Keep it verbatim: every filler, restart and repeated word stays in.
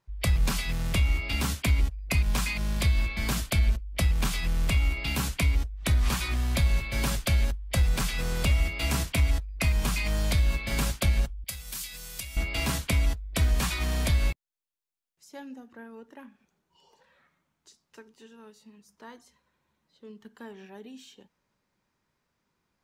Всем доброе утро. Что-то так тяжело сегодня встать. Сегодня такая жарища.